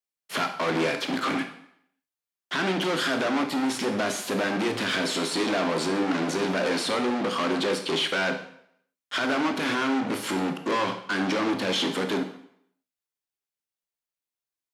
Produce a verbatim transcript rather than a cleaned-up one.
فعالیت میکنه. همینطور خدماتی مثل بسته‌بندی تخصصی لوازم منزل و ارسال اون به خارج از کشور، خدمات حمل به فرودگاه، انجام تشریفات